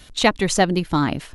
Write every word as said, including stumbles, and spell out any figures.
Chapter seventy-five.